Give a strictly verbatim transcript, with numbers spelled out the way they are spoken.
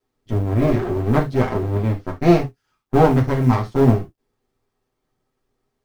الجمهورية أو المرجع أو الولي الفقيه هو مثلا معصوم